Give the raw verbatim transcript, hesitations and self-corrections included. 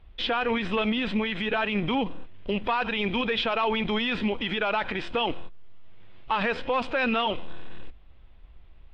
deixar o islamismo e virar hindu? Um padre hindu deixará o hinduísmo e virará cristão? A resposta é não.